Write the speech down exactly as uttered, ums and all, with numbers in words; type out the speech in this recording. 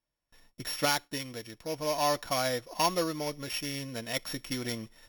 extracting the G Profile archive on the remote machine, then executing